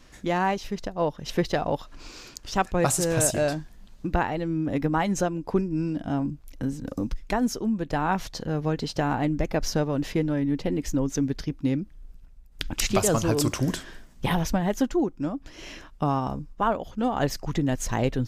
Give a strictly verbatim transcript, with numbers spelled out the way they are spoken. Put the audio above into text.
Ja, ich fürchte auch. Ich fürchte auch. Ich habe heute äh, bei einem äh, gemeinsamen Kunden ähm, also ganz unbedarft äh, wollte ich da einen Backup-Server und vier neue Nutanix-Nodes in Betrieb nehmen. Was man so, halt so tut? Ja, was man halt so tut, ne? Äh, war auch, ne, alles gut in der Zeit und